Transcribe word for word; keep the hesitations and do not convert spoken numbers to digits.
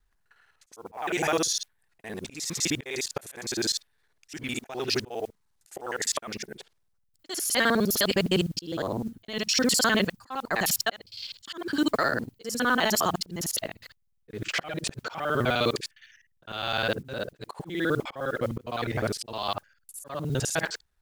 for body house and decency-based offenses to be eligible for expungement. This sounds like a big deal, and a true sign of progress, but Tom Hooper is not as optimistic. They've tried to carve out uh, the, the queer part of the body house law from the sex